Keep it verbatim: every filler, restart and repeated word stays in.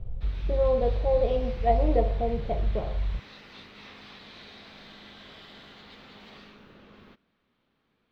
No, the pen ain't. I think the pen cap dropped.